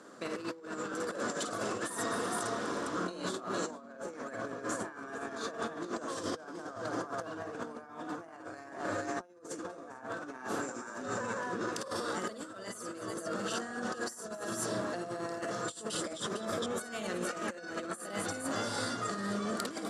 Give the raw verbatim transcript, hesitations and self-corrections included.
perióra és a számára esetleg mutassuk be a nyaralatokat a merry-go-round merre hajózik tovább a nyár folyamán. Hát a nyáron leszünk még lehetősen többször, sok esőben fogunk zenélni, amiket nagyon szeretünk.